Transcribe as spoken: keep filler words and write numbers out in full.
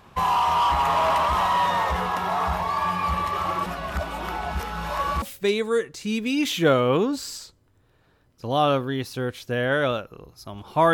Favorite T V shows. There's a lot of research there. Some hard